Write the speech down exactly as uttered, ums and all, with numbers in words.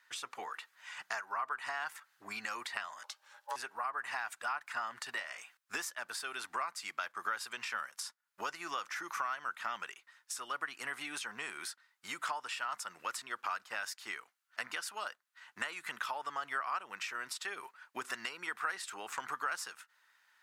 support. At Robert Half, we know talent. Visit robert half dot com today. This episode is brought to you by Progressive Insurance. Whether you love true crime or comedy, celebrity interviews or news, you call the shots on what's in your podcast queue. And guess what? Now you can call them on your auto insurance too with the Name Your Price tool from Progressive.